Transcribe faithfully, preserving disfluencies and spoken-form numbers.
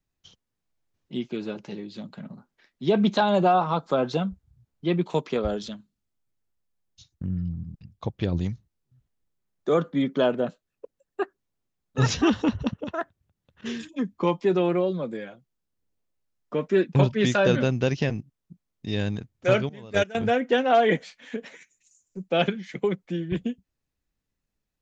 İlk özel televizyon kanalı. Ya bir tane daha hak vereceğim ya bir kopya vereceğim. Hmm, kopya alayım. Dört büyüklerden. Kopya doğru olmadı ya. Kopya, Dört kopyayı saymıyorum. büyüklerden derken yani Dört takım olarak büyüklerden mı? derken hayır. Star Show T V